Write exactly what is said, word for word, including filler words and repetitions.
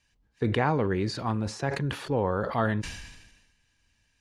The galleries on the second floor are in